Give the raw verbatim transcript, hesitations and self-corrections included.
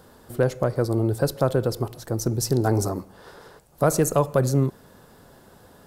Flash-Speicher, sondern eine Festplatte. Das macht das Ganze ein bisschen langsam. Was jetzt auch bei diesem